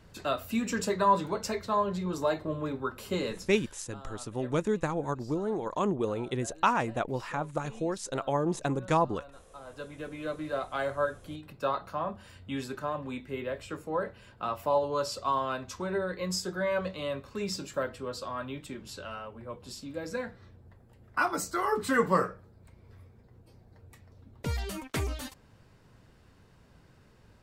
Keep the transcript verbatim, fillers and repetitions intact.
Uh, future technology. What technology was like when we were kids? Faith, said Percival, whether thou art willing or unwilling, it is I that will have thy horse and arms and the goblet. Uh, w w w dot i heart geek dot com. Use the com. We paid extra for it. Uh, follow us on Twitter, Instagram, and please subscribe to us on YouTube. Uh, we hope to see you guys there. I'm a stormtrooper.